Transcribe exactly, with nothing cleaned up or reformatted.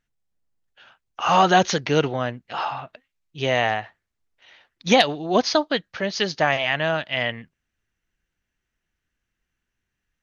Oh, that's a good one. Oh, yeah. Yeah, what's up with Princess Diana and